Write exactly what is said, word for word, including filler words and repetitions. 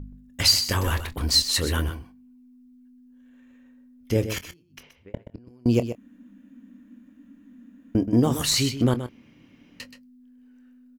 Es dauert uns zu lang. Der Krieg wird nun ja... Und noch sieht man...